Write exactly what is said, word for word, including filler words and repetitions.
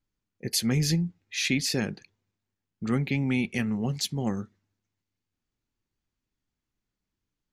"It's amazing," she said, drinking me in once more.